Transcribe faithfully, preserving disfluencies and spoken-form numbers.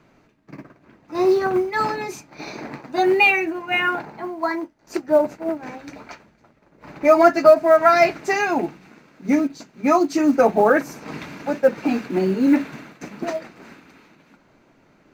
And you'll notice the merry-go-round and want to go for a ride. You'll want to go for a ride too. You ch- you'll choose the horse with the pink mane. Okay.